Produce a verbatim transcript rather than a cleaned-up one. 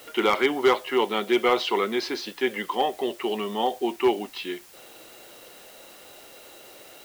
de la réouverture d'un débat sur la nécessité du grand contournement autoroutier.